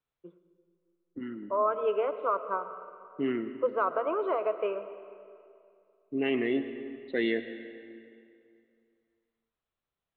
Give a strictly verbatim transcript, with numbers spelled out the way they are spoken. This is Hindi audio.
हम्म। और ये गया चौथा। हम्म। कुछ ज्यादा नहीं हो जाएगा तेल? नहीं नहीं, सही है।